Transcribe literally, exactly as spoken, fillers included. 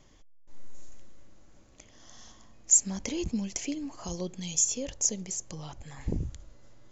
смотреть мультфильм холодное сердце бесплатно